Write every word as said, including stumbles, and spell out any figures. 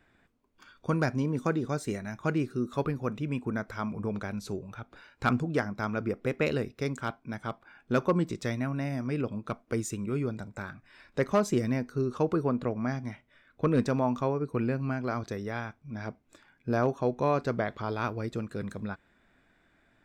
คนแบบนี้มีข้อดีข้อเสียนะข้อดีคือเขาเป็นคนที่มีคุณธรรมอุดมการณ์สูงครับทำทุกอย่างตามระเบียบเป๊ะๆเลยเคร่งครัดนะครับแล้วก็มีจิตใจแน่วแน่ไม่หลงกับไปสิ่งยั่วยวนต่างๆแต่ข้อเสียเนี่ยคือเขาเป็นคนตรงมากไงคนอื่นจะมองเขาว่าเป็นคนเรื่องมากแล้วเอาใจยากนะครับแล้วเขาก็จะแบกภาระไว้จนเกินกำลัง